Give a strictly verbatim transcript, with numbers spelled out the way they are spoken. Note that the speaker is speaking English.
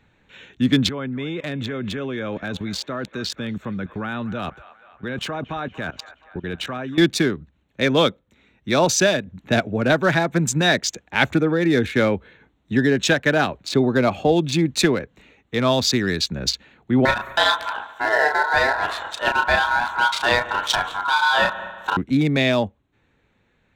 You can join me and Joe Giglio as we start this thing from the ground up. We're going to try podcast. We're going to try YouTube. Hey, look, y'all said that whatever happens next after the radio show, you're going to check it out. So we're going to hold you to it in all seriousness. We want email,